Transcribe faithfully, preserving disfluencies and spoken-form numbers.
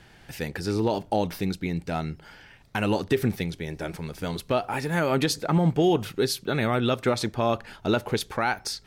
I think, because there's a lot of odd things being done and a lot of different things being done from the films. But I don't know, I'm just, I'm on board. It's, I don't know, I love Jurassic Park. I love Chris Pratt.